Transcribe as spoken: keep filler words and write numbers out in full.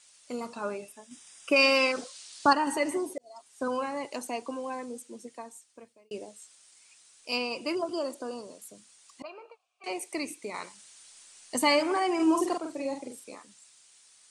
en la cabeza, que para ser sincera, son una de, o sea, es como una de mis músicas preferidas. Eh, desde ayer estoy en eso. Realmente es cristiana. O sea, es una de mis músicas preferidas cristianas.